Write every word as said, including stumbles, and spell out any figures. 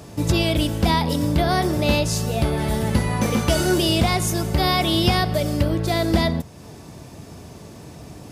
Cerita Indonesia bergembira sukaria penuh canda.